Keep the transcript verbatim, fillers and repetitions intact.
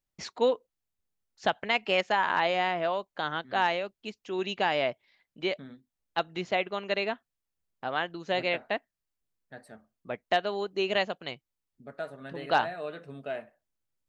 इसको सपना कैसा आया है और कहाँ का हम्म। आया है और किस चोरी का आया है, ये हम्म। अब डिसाइड कौन करेगा? हमारा दूसरा बट्टा। कैरेक्टर अच्छा। बट्टा तो वो देख रहा है सपने। बट्टा सपने देख रहा ठुमका। है और जो ठुमका है।